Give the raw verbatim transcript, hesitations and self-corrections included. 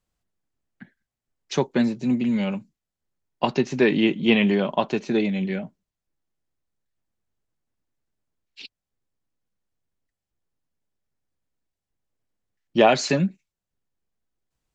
Çok benzediğini bilmiyorum. At eti de ye- yeniliyor. At eti de yeniliyor. Yersin.